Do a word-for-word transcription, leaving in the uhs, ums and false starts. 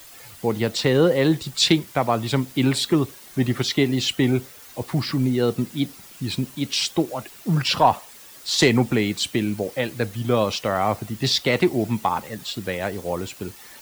hvor de har taget alle de ting, der var ligesom elsket ved de forskellige spil, og fusioneret dem ind i sådan et stort ultra Xenoblade-spil, hvor alt er vildere og større, fordi det skal det åbenbart altid være i rollespil.